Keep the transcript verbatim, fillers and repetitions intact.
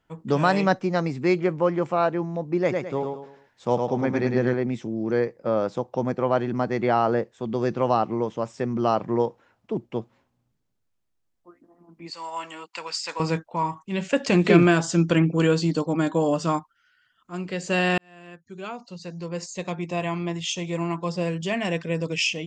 Ok. Domani mattina mi sveglio e voglio fare un mobiletto. So come prendere le misure, eh, so come trovare il materiale, so dove trovarlo, so assemblarlo, tutto. Bisogno, tutte queste cose qua. In effetti anche a me Sì, ha sempre incuriosito come cosa, anche se più che altro se dovesse capitare a me di scegliere una cosa del genere, credo che scegliessi